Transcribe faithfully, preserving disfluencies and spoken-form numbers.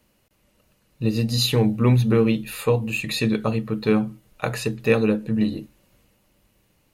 Les éditions Bloomsbury, fortes du succès de Harry Potter, acceptèrent de la publier.